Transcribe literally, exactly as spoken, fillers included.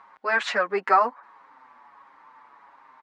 Where shall we go?